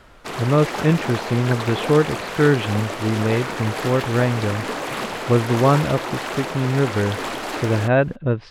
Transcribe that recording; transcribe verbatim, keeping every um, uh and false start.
The most interesting of the short excursions we made from Fort Wrangell was the one up the Stickney River to the head of